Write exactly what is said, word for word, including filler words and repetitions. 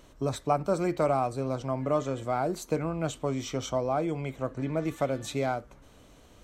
Les plantes litorals i les nombroses valls tenen una exposició solar i un microclima diferenciat.